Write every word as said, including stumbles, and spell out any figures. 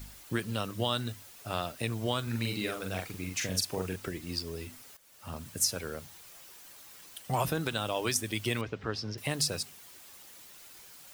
written on one uh, in one medium, and that can be transported pretty easily, um, et cetera. Often, but not always, they begin with a person's ancestry.